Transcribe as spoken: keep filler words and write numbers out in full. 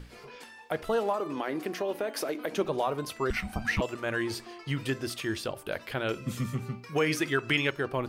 I play a lot of mind control effects. I, I took a lot of inspiration from Sheldon Menery's You Did This to Yourself deck, kind of ways that you're beating up your opponents